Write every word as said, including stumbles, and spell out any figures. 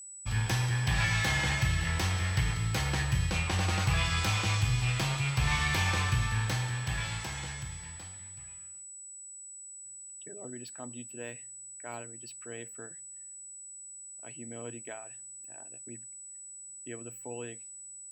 Dear Lord, we just come to you today, God, and we just pray for a humility, God, uh, that we'd be able to fully